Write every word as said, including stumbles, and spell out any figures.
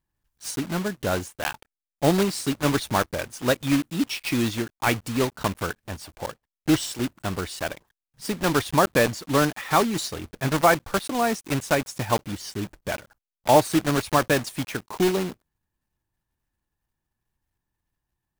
Sleep Number does that. Only Sleep Number smart beds let you each choose your ideal comfort and support through Sleep Number setting. Sleep Number smart beds learn how you sleep and provide personalized insights to help you sleep better. All Sleep Number smart beds feature cooling